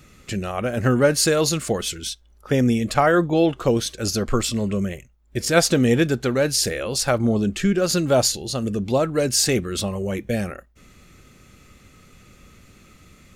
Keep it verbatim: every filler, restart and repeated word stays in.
Junauda and her Red Sails enforcers claim the entire Gold Coast as their personal domain. It's estimated that the Red Sails have more than two dozen vessels under the blood-red sabers on a white banner.